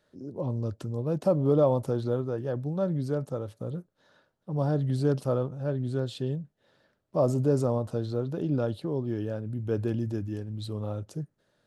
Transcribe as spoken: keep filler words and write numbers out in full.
anlattığın olay. Tabii böyle avantajları da. Yani bunlar güzel tarafları. Ama her güzel taraf, her güzel şeyin bazı dezavantajları da illaki oluyor. Yani bir bedeli de diyelim biz ona artık.